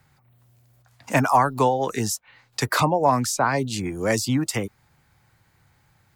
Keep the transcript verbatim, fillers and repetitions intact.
And our goal is to come alongside you as you take